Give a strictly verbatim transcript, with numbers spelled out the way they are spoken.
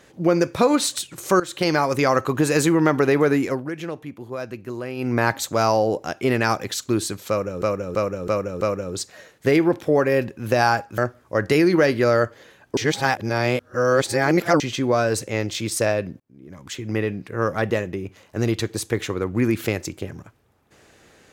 When the Post first came out with the article, because as you remember, they were the original people who had the Ghislaine Maxwell uh, In and Out exclusive photo, photo, photo, photo, photos. They reported that, or Daily Regular, just at night, or how she was, and she said, you know, she admitted her identity, and then he took this picture with a really fancy camera.